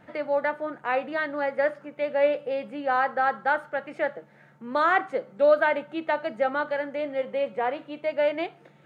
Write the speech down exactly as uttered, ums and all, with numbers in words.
ਤੇ Vodafone idea ਨੂੰ adjust ਕੀਤੇ ਗਏ ਏ ਜੀ ਆਰ ਦਾ ਦਸ प्रतिशत ਮਾਰਚ दो हज़ार इक्कीस ਤੱਕ ਜਮ੍ਹਾਂ ਕਰਨ ਦੇ ਨਿਰਦੇਸ਼ ਜਾਰੀ ਕੀਤੇ ਗਏ ਨੇ।